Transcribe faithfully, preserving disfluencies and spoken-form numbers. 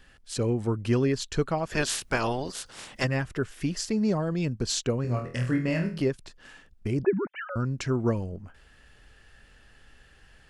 So Virgilius took off his spells, and after feasting the army and bestowing on every man a gift, bade them return to Rome.